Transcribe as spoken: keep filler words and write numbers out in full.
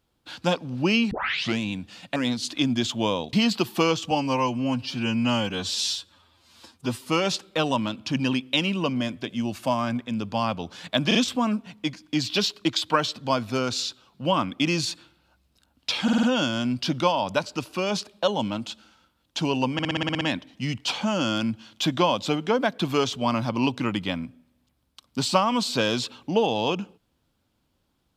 that we have been experienced in this world. Here's the first one that I want you to notice. The first element to nearly any lament that you will find in the Bible. And this one is just expressed by verse one. It is turn to God. That's the first element to a lament. You turn to God. So we go back to verse one and have a look at it again. The psalmist says, Lord,